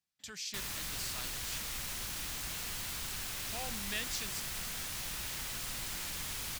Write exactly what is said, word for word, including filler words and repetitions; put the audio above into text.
mentorship and discipleship. Paul mentions